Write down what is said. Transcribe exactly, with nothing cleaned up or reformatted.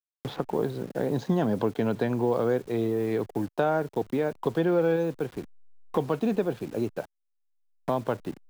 Esa cosa, enséñame, porque no tengo, a ver, eh, ocultar, copiar, copiar U R L de perfil. Compartir este perfil, ahí está. Vamos a partir.